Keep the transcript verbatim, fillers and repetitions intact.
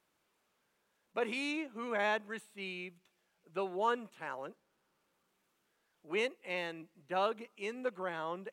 But he who had received the one talent went and dug in the ground